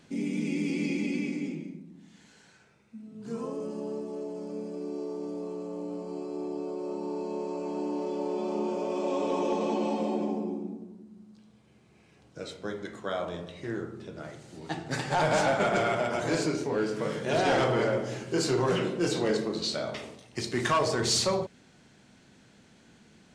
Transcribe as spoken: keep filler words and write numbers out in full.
Let's bring the crowd in here tonight. This is where it's supposed to. Yeah. This is where this is where it's supposed to sound. It's because they're so